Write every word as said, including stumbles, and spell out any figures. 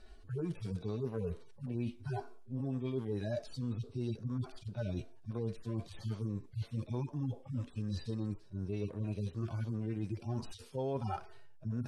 Pluto delivery. The, that one delivery there sums up the match today. Very forty-seven picking a lot more punch in this innings, and the Renegades not having really the answer for that. And